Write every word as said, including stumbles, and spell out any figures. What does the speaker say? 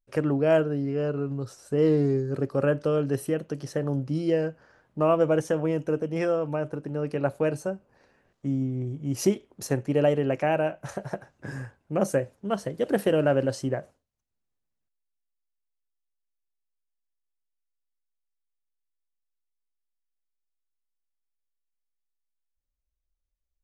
cualquier lugar, de llegar, no sé, recorrer todo el desierto quizá en un día. No, me parece muy entretenido, más entretenido que la fuerza. Y, y sí, sentir el aire en la cara. No sé, no sé, yo prefiero la velocidad.